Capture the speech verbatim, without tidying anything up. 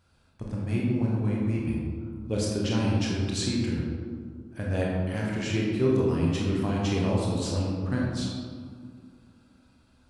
But the maiden went away weeping, lest the giant should have deceived her, and that after she had killed the lion she would find she had also slain the prince.